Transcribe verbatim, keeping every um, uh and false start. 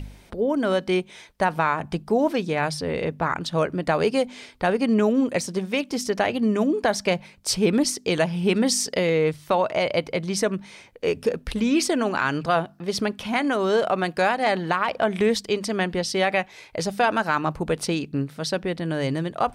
bruge noget af det, der var det gode ved jeres øh, barns hold, men der er jo ikke, der er jo ikke nogen, altså det vigtigste, der er ikke nogen, der skal tæmmes eller hæmmes øh, for at, at, at ligesom øh, please nogle andre. Hvis man kan noget, og man gør det af leg og lyst, indtil man bliver cirka, altså før man rammer puberteten, for så bliver det noget andet, men op